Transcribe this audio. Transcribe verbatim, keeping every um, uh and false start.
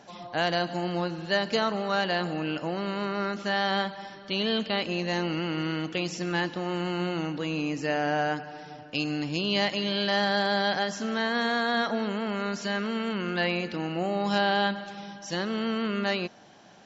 أَلَكُمُ الذَّكَرُ وَلَهُ الْأُنثَىٰ تِلْكَ إِذًا قِسْمَةٌ ضِيزَىٰ إِنْ هِيَ إِلَّا أَسْمَاءٌ سَمَّيْتُمُوهَا سَمَّيْتُمُوهَا